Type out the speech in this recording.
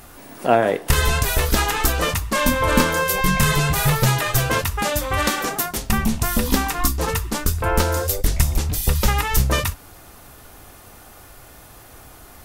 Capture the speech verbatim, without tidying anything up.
All right.